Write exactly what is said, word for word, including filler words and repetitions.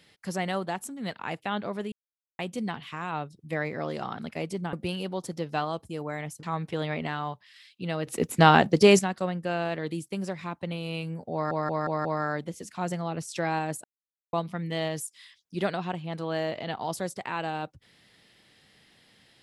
Because I know that's something that I found over the years I did not have very early on. Like I did not being able to develop the awareness of how I'm feeling right now. You know, it's, it's not, the day's not going good, or these things are happening, or, or, or, or this is causing a lot of stress from this. You don't know how to handle it. And it all starts to add up.